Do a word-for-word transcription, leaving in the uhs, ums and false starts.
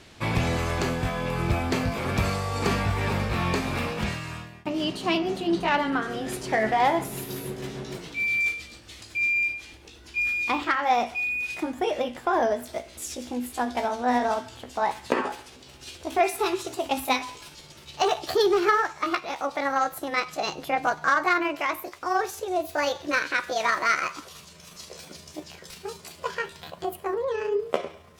Are you trying to drink out of Mommy's turbis? I have it completely closed, but she can still get a little driblet out. The first time she took a sip, it came out. I had to open a little too much and it dribbled all down her dress, and oh, she was like not happy about that. Like, what the heck is going on?